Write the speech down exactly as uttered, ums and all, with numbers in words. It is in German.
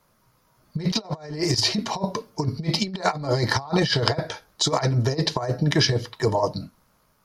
Mittlerweile ist Hip-Hop und mit ihm der amerikanische Rap zu einem weltweiten Geschäft geworden.